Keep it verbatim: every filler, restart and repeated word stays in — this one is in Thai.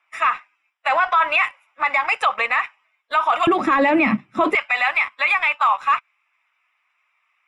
ค่ะแต่ว่าตอนเนี้ยมันยังไม่จบเลยนะเราขอโทษลูกค้าแล้วเนี่ยเขาเจ็บไปแล้วเนี่ยแล้วยังไงต่อคะ